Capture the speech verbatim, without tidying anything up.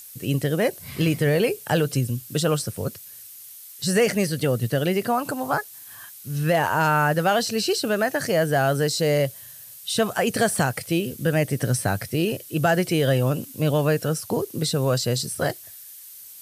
אינטרנט, ליטרלי, על אוטיזם, בשלוש שפות, שזה הכניס אותי עוד יותר לדיכאון כמובן, והדבר השלישי שבאמת הכי עזר זה שהתרסקתי, באמת התרסקתי, איבדתי היריון מרוב ההתרסקות בשבוע שש עשרה,